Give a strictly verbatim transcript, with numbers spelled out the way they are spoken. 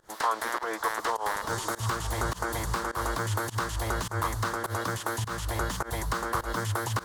Unto the break of the dawn.